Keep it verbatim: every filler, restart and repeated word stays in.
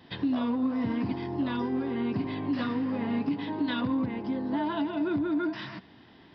No reg, no reg, no reg, no regular.